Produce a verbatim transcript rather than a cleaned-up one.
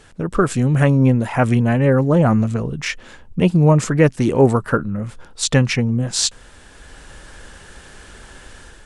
Their perfume, hanging in the heavy night air, lay on the village, making one forget the over-curtain of stenching mist.